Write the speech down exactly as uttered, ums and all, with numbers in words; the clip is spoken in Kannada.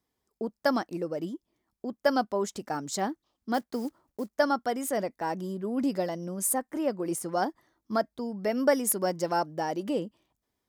ಉತ್ತಮ ಇಳುವರಿ, ಉತ್ತಮ ಪೌಷ್ಟಿಕಾಂಶ ಮತ್ತು ಉತ್ತಮ ಪರಿಸರಕ್ಕಾಗಿ ರೂಢಿಗಳನ್ನು ಸಕ್ರಿಯಗೊಳಿಸುವ ಮತ್ತು ಬೆಂಬಲಿಸುವ ಜವಾಬ್ದಾರಿಗೆ